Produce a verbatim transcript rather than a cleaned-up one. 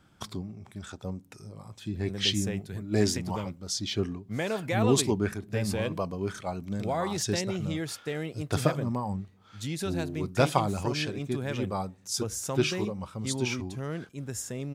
يمكن ختمت في هيك شيء لازم واحد بس يشير له. وصلوا باخرتين واربع بواخر على لبنان على اساس نحن اتفقنا معهم ودفع لهو الشركات بيجي بعد ست اشهر اما خمس اشهر